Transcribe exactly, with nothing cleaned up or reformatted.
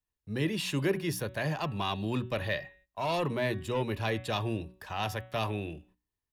میری شوگر کی سطح اب معمول پر ہے اور میں جو مٹھائی چاہوں کھا سکتا ہوں۔